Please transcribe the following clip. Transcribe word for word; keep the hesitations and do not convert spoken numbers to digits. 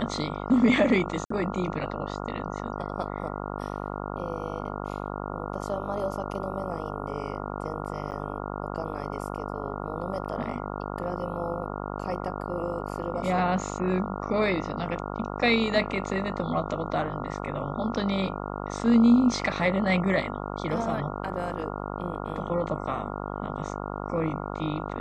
街飲み歩いてすごいディープなとこ知ってるんですよね。えー、私あんまりお酒飲めないんで全然わかんないですけど、もう飲めたらいくらでも開拓する場所。いやーすっごいですよ。なんか一回だけ連れてってもらったことあるんですけど、本当に数人しか入れないぐらいの広さのあるある、うんうん、ところとか、なんかすっごいディープ